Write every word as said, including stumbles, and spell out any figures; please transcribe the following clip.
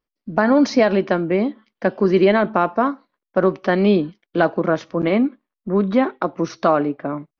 Va anunciar-li també que acudirien al Papa per obtenir la corresponent butlla apostòlica.